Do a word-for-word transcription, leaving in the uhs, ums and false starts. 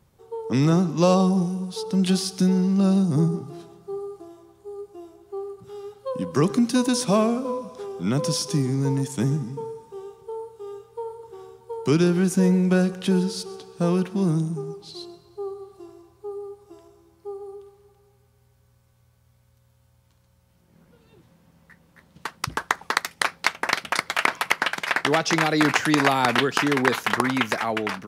I'm not lost, I'm just in love. You broke into this heart, not to steal anything. Put everything back just how it was. You're watching Audio Tree Live. We're here with Breathe Owl.